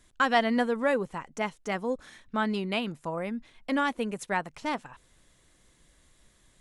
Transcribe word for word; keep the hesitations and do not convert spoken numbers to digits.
I've had another row with that deaf devil, my new name for him, and I think it's rather clever.